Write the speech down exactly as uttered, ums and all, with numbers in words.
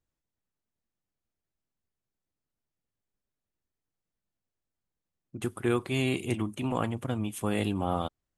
Yo creo que el último año para mí fue el más